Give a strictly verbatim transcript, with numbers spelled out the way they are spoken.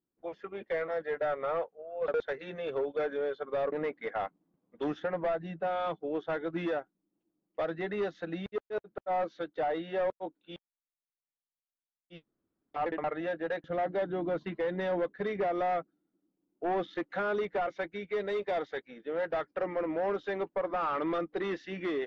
कुछ भी कहना जिहड़ा ना वो सही नहीं होगा। जिवें सरदार ने कहा दूषणबाजी तो हो सकती आ, पर जिहड़ी असलीयत आ सच्चाई आ वो की कर रही है जिहड़े शलाघायोग असीं कहने आ वखरी गल आ वो सिखां लई कर सकी कि नहीं कर सकी। जिवें डॉक्टर मनमोहन सिंह प्रधान मंत्री सीगे